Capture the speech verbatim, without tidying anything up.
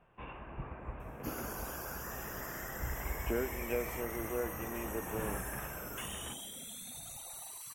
Dirt and dust everywhere, give me the broom.